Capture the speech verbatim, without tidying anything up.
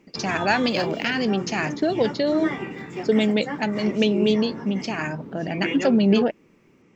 Trả ra mình ở Hội An thì mình trả trước rồi chứ. Rồi mình mình à, mình mình mình đi mình trả ở Đà Nẵng xong mình đi Hội